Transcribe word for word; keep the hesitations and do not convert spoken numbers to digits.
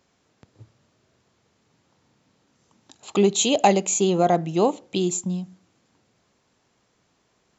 включи алексей воробьев песни